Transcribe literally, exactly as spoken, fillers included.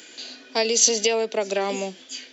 алиса сделай программу